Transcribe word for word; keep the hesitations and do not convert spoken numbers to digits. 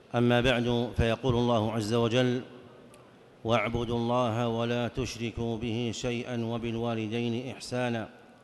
أما بعد، فيقول الله عز وجل: واعبدوا الله ولا تشركوا به شيئا وبالوالدين إحسانا